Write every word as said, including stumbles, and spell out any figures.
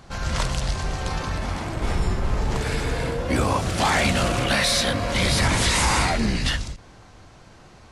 Your final lesson is at hand.